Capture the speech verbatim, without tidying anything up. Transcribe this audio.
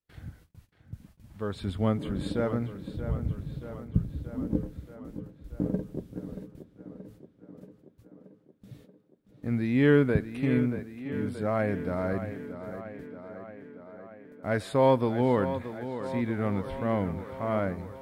verses one through seven. In the year that King Uzziah died, I saw the Lord seated on a throne, high